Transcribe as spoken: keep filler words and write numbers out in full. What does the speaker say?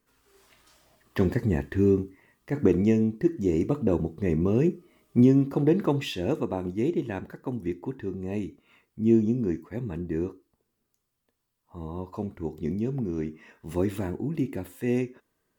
Trong các nhà thương, các bệnh nhân thức dậy bắt đầu một ngày mới, nhưng không đến công sở và bàn giấy để làm các công việc của thường ngày như những người khỏe mạnh được. Họ không thuộc những nhóm người vội vàng uống ly cà phê